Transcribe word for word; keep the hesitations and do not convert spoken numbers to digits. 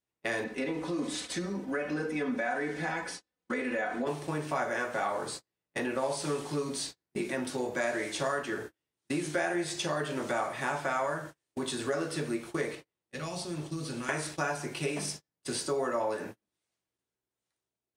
And it includes two red lithium battery packs rated at one point five amp hours. And it also includes the M twelve battery charger. These batteries charge in about half hour, which is relatively quick. It also includes a nice plastic case to store it all in.